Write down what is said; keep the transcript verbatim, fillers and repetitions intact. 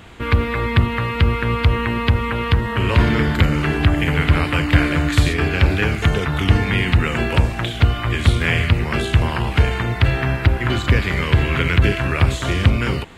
Getting old and a bit rusty and no